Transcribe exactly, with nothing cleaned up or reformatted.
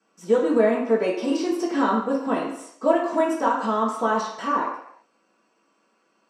you'll be wearing for vacations to come with Quince. Go to quince dot com slash pack